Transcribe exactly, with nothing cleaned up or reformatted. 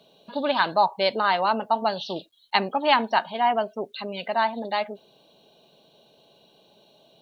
ผู้บริหารบอกเดดไลน์ว่ามันต้องวันศุกร์แอมก็พยายามจัดให้ได้วันศุกร์ทำยังไงก็ได้ให้มันได้ทุก